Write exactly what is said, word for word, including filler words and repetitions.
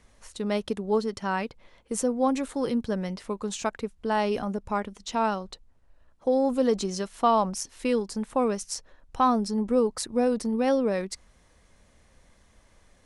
To make it watertight is a wonderful implement for constructive play on the part of the child. Whole villages of farms, fields and forests, ponds and brooks, roads and railroads